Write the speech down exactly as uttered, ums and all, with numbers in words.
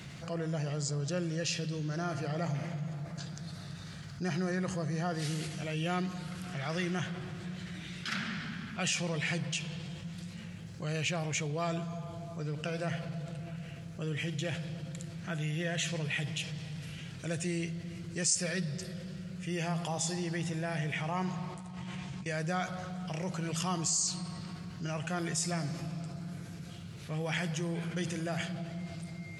قول الله عز وجل ليشهدوا منافع لهم. نحن أيها الأخوة في هذه الأيام العظيمة أشهر الحج، وهي شهر شوال وذو القعدة وذو الحجة، هذه هي أشهر الحج التي يستعد فيها قاصدي بيت الله الحرام لأداء الركن الخامس من أركان الإسلام، فهو حج بيت الله.